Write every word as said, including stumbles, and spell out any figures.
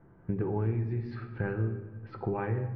The oasis fell square